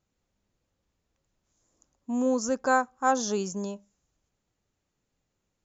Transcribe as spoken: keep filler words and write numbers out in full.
музыка о жизни